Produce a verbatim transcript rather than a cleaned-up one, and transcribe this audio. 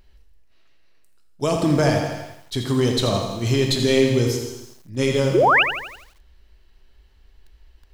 Welcome back to Career Talk. We're here today with Nada